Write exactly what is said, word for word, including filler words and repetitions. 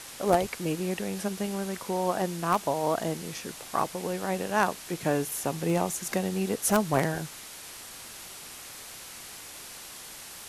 like maybe you're doing something really cool and novel and you should probably write it out because somebody else is going to need it somewhere.